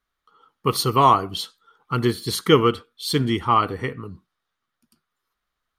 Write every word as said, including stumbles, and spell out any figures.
but survives, and is discovered Cindy hired a hitman.